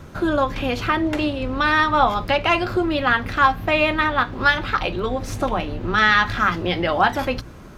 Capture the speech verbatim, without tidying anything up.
คือโลเคชั่นดีมากแบบว่าใกล้ๆก็คือมีร้านคาเฟ่น่ารักมากถ่ายรูปสวยมากค่ะเนี่ยเดี๋ยวว่าจะไป